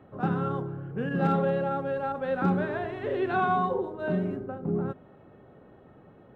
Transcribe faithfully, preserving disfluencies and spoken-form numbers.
La vera, vera, vera, vera,